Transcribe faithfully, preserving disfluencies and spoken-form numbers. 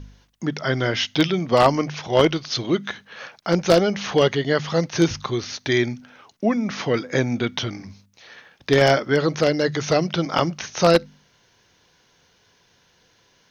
mit einer stillen, warmen Freude zurück an seinen Vorgänger Franziskus, den Unvollendeten, der während seiner gesamten Amtszeit